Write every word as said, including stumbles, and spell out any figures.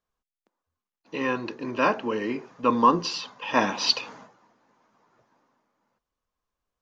And in that way the months passed.